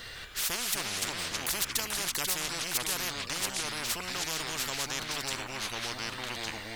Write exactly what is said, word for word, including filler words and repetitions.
সেই জন্য খ্রিস্টানদের কাছে ইস্টারের দিন শূন্যগর্ভ সমাধির সমাধির